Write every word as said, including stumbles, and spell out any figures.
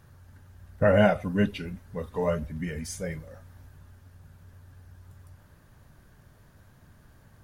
Perhaps Richard was going to be a sailor.